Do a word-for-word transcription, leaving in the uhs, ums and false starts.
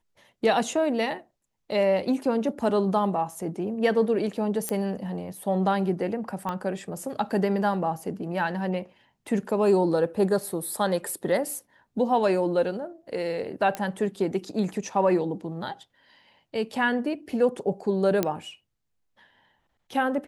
Ya şöyle, e, ilk önce paralıdan bahsedeyim ya da dur ilk önce senin hani sondan gidelim kafan karışmasın, akademiden bahsedeyim. Yani hani Türk Hava Yolları, Pegasus, Sun Express bu hava yollarının e, zaten Türkiye'deki ilk üç hava yolu bunlar. E, kendi pilot okulları var. Kendi